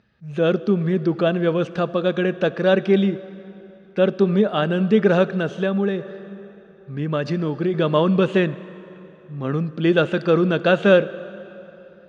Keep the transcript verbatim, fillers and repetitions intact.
जर तुम्ही दुकान व्यवस्थापकाकडे तक्रार केली तर तुम्ही आनंदी ग्राहक नसल्यामुळे मी माझी नोकरी गमावून बसेन. म्हणून प्लीज असं करू नका सर.